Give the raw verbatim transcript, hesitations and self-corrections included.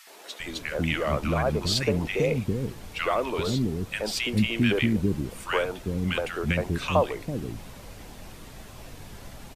States N P R died on the same day. John Lewis and C T Vivian, friend, mentor, and colleague.